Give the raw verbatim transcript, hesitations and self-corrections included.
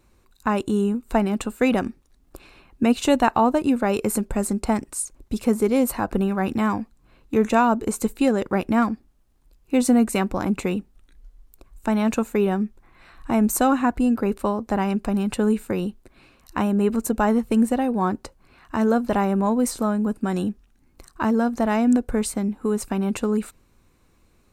that is financial freedom. Make sure that all that you write is in present tense, because it is happening right now. Your job is to feel it right now. Here's an example entry. Financial freedom. I am so happy and grateful that I am financially free. I am able to buy the things that I want. I love that I am always flowing with money. I love that I am the person who is financially free.